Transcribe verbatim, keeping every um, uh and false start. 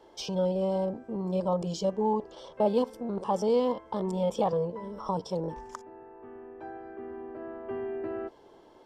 چینای نگاه ویژه بود و یه فضای امنیتی الان حاکمه.